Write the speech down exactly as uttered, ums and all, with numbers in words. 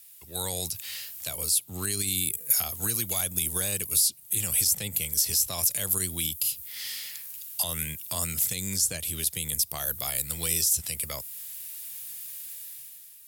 the world that was really, uh, really widely read. It was, you know, his thinkings, his thoughts every week on on things that he was being inspired by and the ways to think about